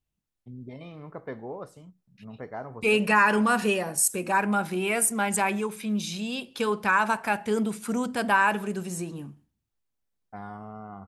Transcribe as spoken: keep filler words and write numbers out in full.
Ninguém nunca pegou assim? Não pegaram você? Pegaram uma vez, pegaram uma vez, mas aí eu fingi que eu tava catando fruta da árvore do vizinho. Ah,